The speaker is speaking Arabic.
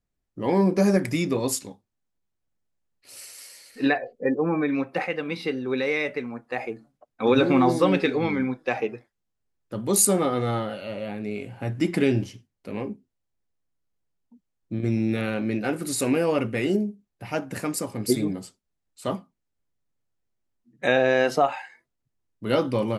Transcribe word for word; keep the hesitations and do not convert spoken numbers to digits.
الأمم المتحدة جديدة أصلا. لا، الأمم المتحدة مش الولايات المتحدة. أقول لك منظمة الأمم مم. المتحدة. طب بص، أنا أنا يعني هديك رينج. تمام. من من ألف وتسعمية وأربعين لحد خمسة وخمسين أيوه. مثلا. صح؟ آه صح. بجد والله.